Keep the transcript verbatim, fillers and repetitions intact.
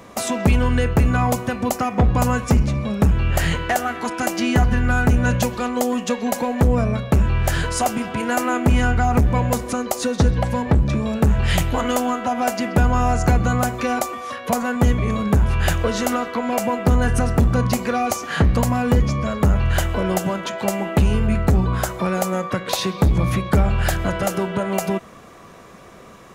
Subindo neblina, o tempo tá bom pra nós ir de rolê. Ela gosta de adrenalina, jogando o jogo como ela quer. Sobe empina na minha garupa, mostrando seu jeito, vamos de rolê. Quando eu andava de berma rasgada naquela, fala nem me olhava. Hoje nós como abandona essas putas de graça, toma leite danado. Olha o bonde como que embicou, olha a nata que chegou, vai ficar. Nata dobrando do